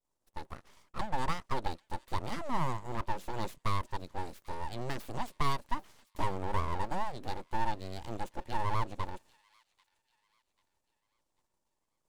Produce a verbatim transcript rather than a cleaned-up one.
Allora ho detto, chiamiamo una persona esperta di questo, il massimo esperto, che è un urologo, il direttore di endoscopia urologica del